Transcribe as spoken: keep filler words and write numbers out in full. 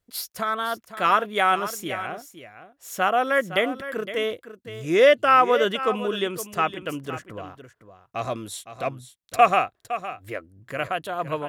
स्थानात् कार्यानस्य सरलडेण्ट् कृते एतावदधिकं मूल्यं स्थापितं दृष्ट्वा अहं स्तब्धः व्यग्रः च अभवम्।